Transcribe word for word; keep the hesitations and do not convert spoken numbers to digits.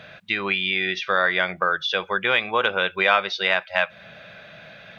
do we use for our young birds? So if we're doing widowhood, we obviously have to have